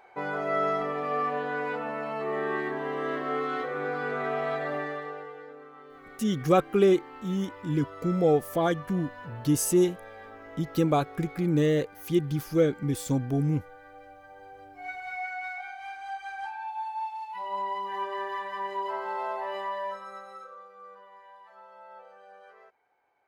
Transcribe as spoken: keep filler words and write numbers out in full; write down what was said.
Ti dwakle i le kumo faju gese i kemba krikri ne fie difwe me son bomu.